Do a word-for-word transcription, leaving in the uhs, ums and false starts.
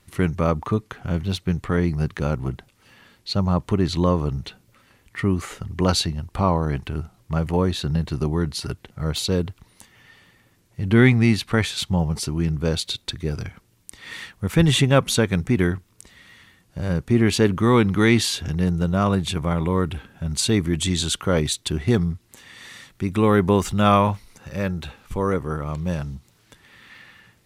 friend Bob Cook. I've just been praying that God would somehow put his love and truth and blessing and power into my voice and into the words that are said and during these precious moments that we invest together. We're finishing up Second Peter. Uh, Peter said, grow in grace and in the knowledge of our Lord and Savior Jesus Christ. To him be glory both now and forever. Amen.